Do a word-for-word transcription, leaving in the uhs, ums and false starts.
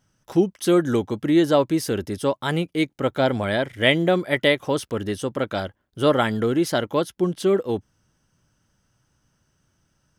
खूब चड लोकप्रिय जावपी सर्तीचो आनीक एक प्रकार म्हळ्यार रँडम ऍटॅक हो स्पर्धेचो प्रकार, जो रांडोरी सारकोच पूण चड ओंप